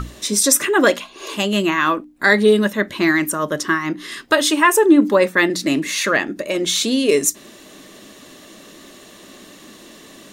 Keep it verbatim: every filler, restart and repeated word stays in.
She's just kind of like hanging out, arguing with her parents all the time. But she has a new boyfriend named Shrimp, and she is